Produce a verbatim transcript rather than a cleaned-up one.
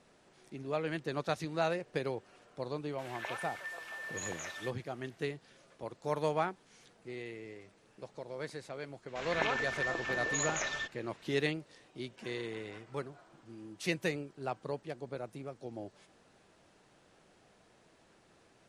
indudablemente en otras ciudades, pero ¿por dónde íbamos a empezar? Pues, eh, lógicamente por Córdoba, que los cordobeses sabemos que valoran lo que hace la cooperativa, que nos quieren y que, bueno, sienten la propia cooperativa como